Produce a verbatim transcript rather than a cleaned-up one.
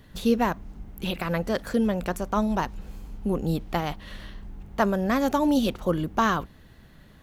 ที่แบบเหตุการณ์นั้นเกิดขึ้นมันก็จะต้องแบบหงุดหงิดแต่แต่มันน่าจะต้องมีเหตุผลหรือเปล่า